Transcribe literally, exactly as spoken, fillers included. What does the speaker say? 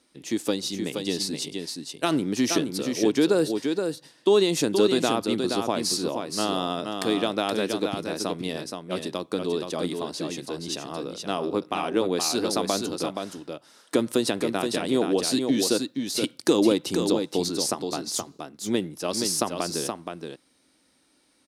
去分析每一件事情，让你们去选择。我觉得，我觉得多一点选择对大家并不是坏事哦。那可以让大家在这个平台上面了解到更多的交易方式，选择你想要的。那我会把认为适合上班族的跟分享给大家，因为我是预设预设各位听众都是上班上班族，因为你只要是上班的人。